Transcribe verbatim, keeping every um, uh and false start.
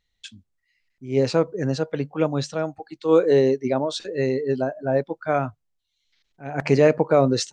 Y esa, en esa película muestra un poquito, eh, digamos, eh, la, la época, a- aquella época donde